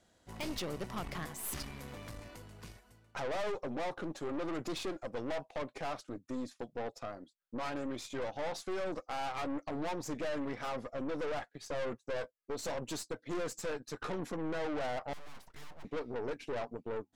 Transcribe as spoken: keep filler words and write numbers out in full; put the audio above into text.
Enjoy the podcast. Hello and welcome to another edition of the Lob Podcast with Dee's Football Times. My name is Stuart Horsfield uh, and, and once again we have another episode that, that sort of just appears to, to come from nowhere, well, literally out the blue.